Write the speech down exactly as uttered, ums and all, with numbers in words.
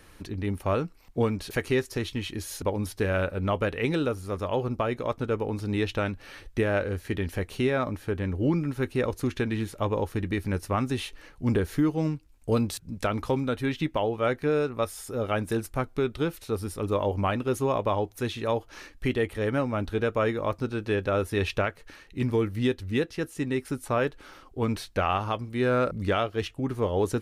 in dem Fall. Und verkehrstechnisch ist bei uns der Norbert Engel, das ist also auch ein Beigeordneter bei uns in Nierstein, der für den Verkehr und für den ruhenden Verkehr auch zuständig ist, aber auch für die B fünfhundertzwanzig unter Führung. Und dann kommen natürlich die Bauwerke, was Rhein-Selz-Park betrifft. Das ist also auch mein Ressort, aber hauptsächlich auch Peter Krämer und mein dritter Beigeordneter, der da sehr stark involviert wird jetzt die nächste Zeit. Und da haben wir ja recht gute Voraussetzungen,